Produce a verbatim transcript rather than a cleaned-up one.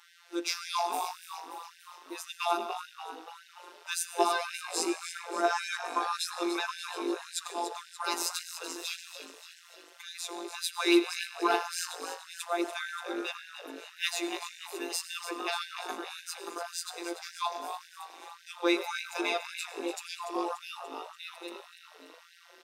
The truth is the bond. This line you see right across the middle is called the rest position. Okay, so when this wave is at rest, it's right there in the middle. As you move this up and down, it creates a crest in a trough. The wave length and amplitude we'll talk more about in a minute.